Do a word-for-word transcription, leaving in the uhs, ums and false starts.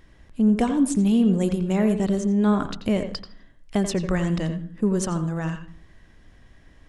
"In God's name, Lady Mary, that is not it," answered Brandon, who was on the rack.